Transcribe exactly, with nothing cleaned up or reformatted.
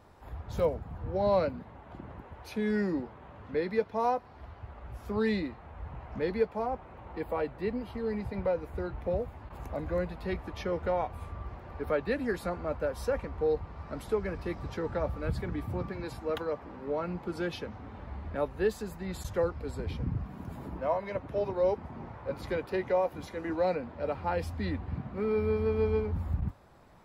So one, two, maybe a pop, three, maybe a pop. If I didn't hear anything by the third pull, I'm going to take the choke off. If I did hear something at that second pull, I'm still going to take the choke off, and that's going to be flipping this lever up one position. Now this is the start position. Now I'm going to pull the rope, and it's going to take off, and it's going to be running at a high speed.